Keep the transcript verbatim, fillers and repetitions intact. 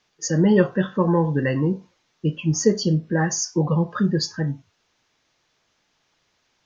Sa meilleure performance de l'année est une septième place au Grand Prix d'Australie.